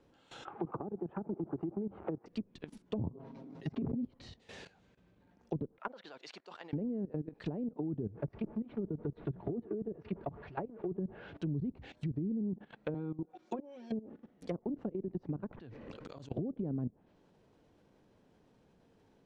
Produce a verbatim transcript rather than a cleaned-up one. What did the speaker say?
Und gerade der Schatten interessiert mich. Es gibt äh, doch, es gibt nicht, oder anders gesagt, es gibt doch eine Menge äh, Kleinode. Es gibt nicht nur das, das, das Großöde, es gibt auch Kleinode zur Musik, Juwelen, äh, un, ja, unveredelte Smaragde, also Rohdiamanten.